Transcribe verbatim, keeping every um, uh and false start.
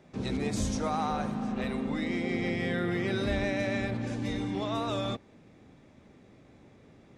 In this dry and weary land, you are